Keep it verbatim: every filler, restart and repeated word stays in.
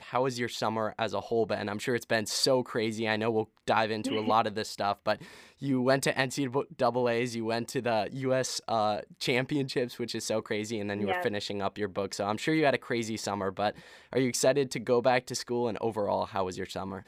how has your summer as a whole been? I'm sure it's been so crazy. I know we'll dive into a lot of this stuff, but you went to N C double A's, you went to the U S uh, championships, which is so crazy, and then you yes. were finishing up your book. So I'm sure you had a crazy summer, but are you excited to go back to school, and overall, how was your summer?